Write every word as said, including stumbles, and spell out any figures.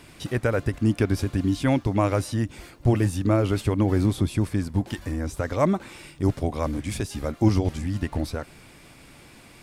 qui est à la technique de cette émission, Thomas Rassier pour les images sur nos réseaux sociaux Facebook et Instagram, et au programme du festival aujourd'hui des concerts